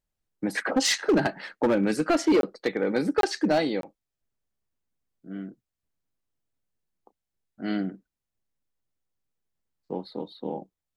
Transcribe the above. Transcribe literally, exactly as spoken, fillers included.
難しくない？ごめん、難しいよって言ったけど、難しくないよ。うん。うん。そうそうそう。